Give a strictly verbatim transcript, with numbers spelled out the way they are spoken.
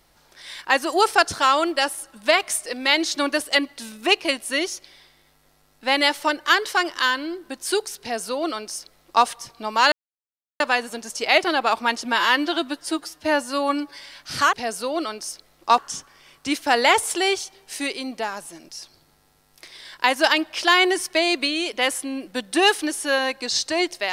Also Urvertrauen, das wächst im Menschen und das entwickelt sich, wenn er von Anfang an Bezugsperson, und oft normalerweise sind es die Eltern, aber auch manchmal andere Bezugspersonen, hat Personen und oft, die verlässlich für ihn da sind. Also ein kleines Baby, dessen Bedürfnisse gestillt werden.